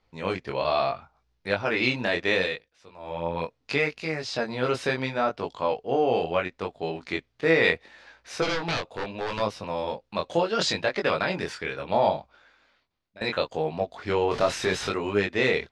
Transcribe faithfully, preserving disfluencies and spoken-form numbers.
においては、やはり院内で、その、経験者によるセミナーとかを割とこう受けて、それをまあ今後のその、まあ向上心だけではないんですけれども、何かこう目標を達成する上で、